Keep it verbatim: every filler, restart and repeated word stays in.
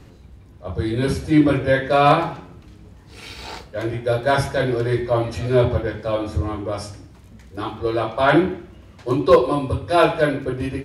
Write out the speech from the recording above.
Apa Universiti Merdeka yang digagaskan oleh kaum Cina pada tahun seribu sembilan ratus enam puluh lapan untuk membekalkan pendidikan